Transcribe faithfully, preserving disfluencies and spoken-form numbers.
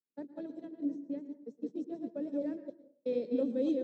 cuáles eran las necesidades específicas y cuáles eran eh, los vehículos.